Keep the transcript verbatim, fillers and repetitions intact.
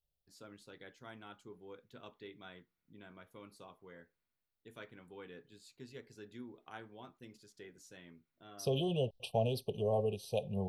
So I'm just like, I try not to avoid to update my, you know, my phone software if I can avoid it. Just because, yeah, because I do, I want things to stay the same. Um, so you're in your twenties, but you're already setting your